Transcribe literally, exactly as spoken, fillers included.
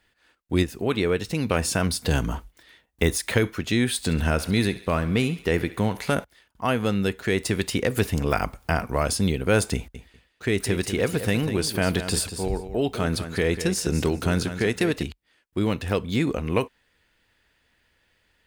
with audio editing by Sam Sturmer. It's co-produced and has music by me, David Gauntlett. I run the Creativity Everything Lab at Ryerson University. Creativity, Creativity Everything, Everything was founded, was founded to support, to support all kinds of creators and all kinds of creativity. We want to help you unlock